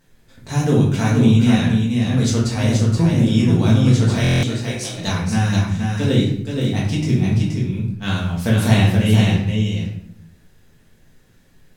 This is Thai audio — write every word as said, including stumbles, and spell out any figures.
ถ้าดูดครั้งนี้เนี่ยต้องไปชดใช้ชดใช้นี้หรือว่าต้องไปชดใช้ชดใช้สัปดาห์หน้าก็เลยก็เลยแอบคิดถึงแอบคิดถึงแฟนๆนี่